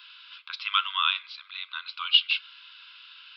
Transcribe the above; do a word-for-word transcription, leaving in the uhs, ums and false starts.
Das Thema Nummer eins im Leben eines deutschen Sch